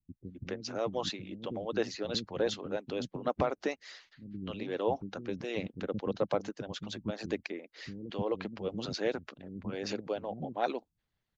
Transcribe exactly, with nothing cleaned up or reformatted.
y pensábamos y tomamos decisiones por eso, ¿verdad? Entonces, por una parte, nos liberó, tal vez de, pero por otra parte tenemos consecuencias de que todo lo que podemos hacer eh, puede ser bueno o malo.